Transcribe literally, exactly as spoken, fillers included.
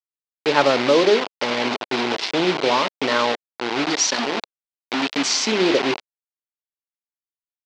We have our motor and the machine block now reassembled, and you can see that we